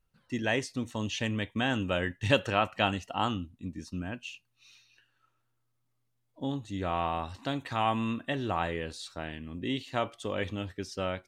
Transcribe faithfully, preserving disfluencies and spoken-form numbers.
die Leistung von Shane McMahon, weil der trat gar nicht an in diesem Match. Und ja, dann kam Elias rein und ich habe zu euch noch gesagt,